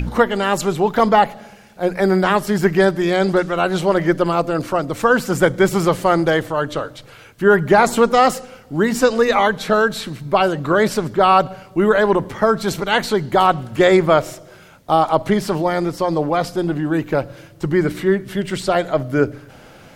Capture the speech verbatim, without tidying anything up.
Quick announcements. We'll come back and, and announce these again at the end, but, but I just want to get them out there in front. The first is that this is a fun day for our church. If you're a guest with us, recently our church, by the grace of God, we were able to purchase, but actually God gave us uh, a piece of land that's on the west end of Eureka to be the fu- future site of the